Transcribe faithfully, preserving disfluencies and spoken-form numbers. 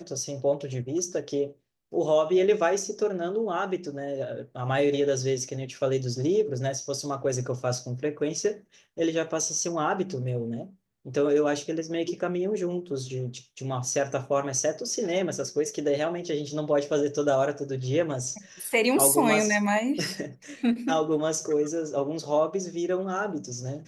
assim, ponto de vista que o hobby ele vai se tornando um hábito, né? A maioria das vezes, que nem eu te falei dos livros, né? Se fosse uma coisa que eu faço com frequência, ele já passa a ser um hábito meu, né? Então, eu acho que eles meio que caminham juntos, de, de, de uma certa forma, exceto o cinema, essas coisas que daí realmente a gente não pode fazer toda hora, todo dia, mas Seria um sonho, algumas, né? Mas algumas coisas, alguns hobbies viram hábitos, né?